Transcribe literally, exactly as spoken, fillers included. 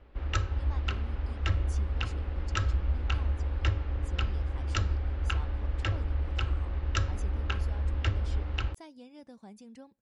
你把别人一口气喝水或产生冰掉进来，所以还是你小口臭饮为好。而且特别需要注意的是，在炎热的环境中，